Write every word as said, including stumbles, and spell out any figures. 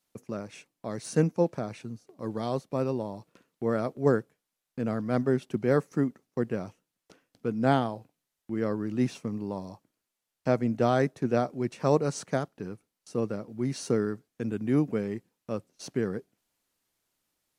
the flesh, our sinful passions, aroused by the law, were at work in our members to bear fruit for death. But now we are released from the law, having died to that which held us captive, so that we serve in the new way of the Spirit